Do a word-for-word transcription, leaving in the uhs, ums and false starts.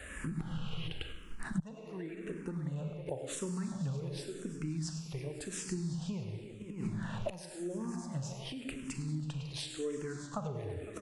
Then agreed that the man also might notice that the bees failed to sting him as long as he continued to destroy their other enemies.